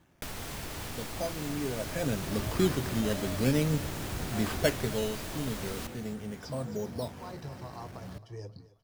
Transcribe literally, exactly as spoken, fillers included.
The pardoning meter attendant looked quizzically at the grinning, bespectacled teenager sitting in a cardboard box. Weiterverarbeitet werden.